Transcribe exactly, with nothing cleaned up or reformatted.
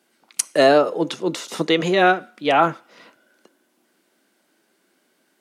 Äh, und, und von dem her, ja,